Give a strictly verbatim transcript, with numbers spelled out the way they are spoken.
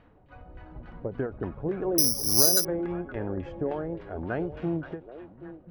but they're completely renovating and restoring a nineteen fifties